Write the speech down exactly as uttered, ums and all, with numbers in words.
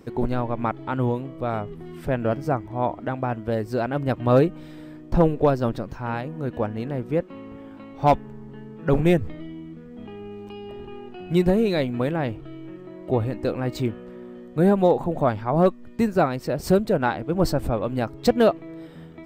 để cùng nhau gặp mặt ăn uống và phèn đoán rằng họ đang bàn về dự án âm nhạc mới. Thông qua dòng trạng thái, người quản lý này viết họp đồng niên. Nhìn thấy hình ảnh mới này của hiện tượng livestream, người hâm mộ không khỏi háo hức, tin rằng anh sẽ sớm trở lại với một sản phẩm âm nhạc chất lượng.